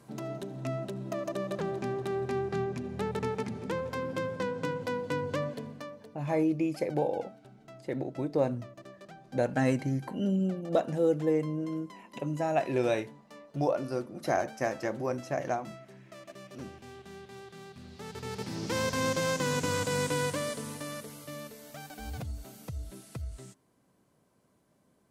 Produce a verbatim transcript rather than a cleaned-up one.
Hay đi chạy bộ, chạy bộ cuối tuần. Đợt này thì cũng bận hơn lên, đâm ra lại lười. Muộn rồi cũng chả chả chả buồn chạy lắm.